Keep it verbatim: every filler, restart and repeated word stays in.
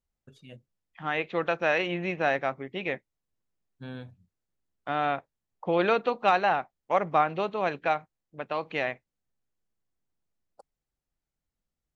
पूछिए। हाँ, एक छोटा सा है, इजी सा है काफी, ठीक है। हम्म। आ, खोलो तो काला और बांधो तो हल्का, बताओ क्या है।